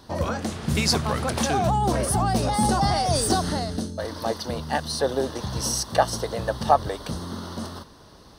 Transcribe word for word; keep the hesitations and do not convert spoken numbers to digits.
What? He's a broker too. Oh, sorry, stop it, stop it. It makes me absolutely disgusted in the public.